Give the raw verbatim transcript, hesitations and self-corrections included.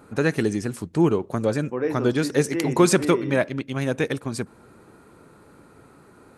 pantalla que les dice el futuro. Cuando hacen, Por cuando eso, ellos, sí, sí, es un sí, concepto, mira, sí. im- imagínate el concepto